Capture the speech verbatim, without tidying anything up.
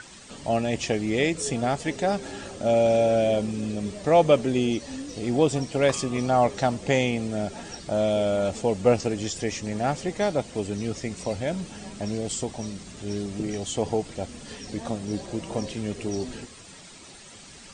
on H I V AIDS in Africa. Um, probably he was interested in our campaign uh, for birth registration in Africa. That was a new thing for him, and we also con we also hope that we, con we could continue to